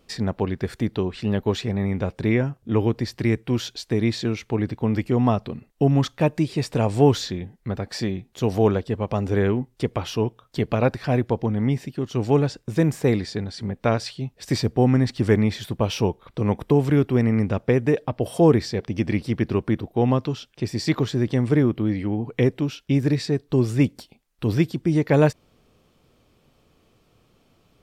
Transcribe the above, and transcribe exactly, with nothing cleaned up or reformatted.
συναπολιτευτεί το χίλια εννιακόσια ενενήντα τρία λόγω της τριετούς στερήσεως πολιτικών δικαιωμάτων. Όμως κάτι είχε στραβώσει μεταξύ Τσοβόλα και Παπανδρέου και Πασόκ και παρά τη χάρη που απονεμήθηκε, ο Τσοβόλας δεν θέλησε να συμμετάσχει στις επόμενες κυβερνήσεις του Πασόκ. Τον Οκτώβριο του ενενήντα πέντε αποχώρησε από την Κεντρική Επιτροπή του κόμματος και στις είκοσι Δεκεμβρίου του ίδιου έτους ίδρυσε το Δίκη. Το Δίκη πήγε καλά.